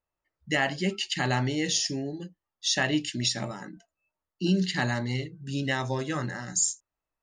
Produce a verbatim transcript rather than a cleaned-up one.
در یک کلمه شوم شریک میشوند. این کلمه بینوایان است.